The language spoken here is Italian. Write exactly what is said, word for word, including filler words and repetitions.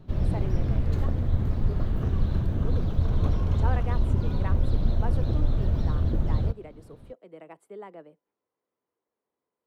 Ciao ragazzi, grazie. Un bacio a tutti da Daria di Radio Soffio e dei ragazzi dell'Agave.